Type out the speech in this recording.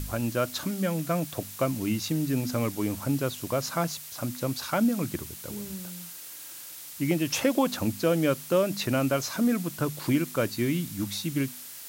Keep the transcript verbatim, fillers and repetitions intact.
환자 천 명당 독감 의심 증상을 보인 환자 수가 사십삼 점 사 명을 기록했다고 합니다. 음. 이게 이제 최고 정점이었던 지난달 삼 일부터 구 일까지의 육십 일